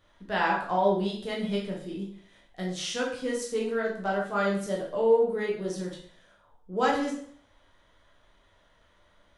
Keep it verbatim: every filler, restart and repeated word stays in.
back all weak and hiccoughly, and shook his finger at the butterfly and said, "Oh, great wizard, what is